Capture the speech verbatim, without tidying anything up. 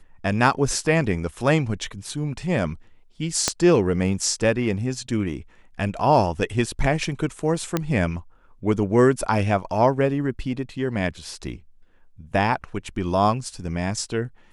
and notwithstanding the flame which consumed him, he still remained steady in his duty, and all that his passion could force from him were the words I have already repeated to your Majesty. That which belongs to the master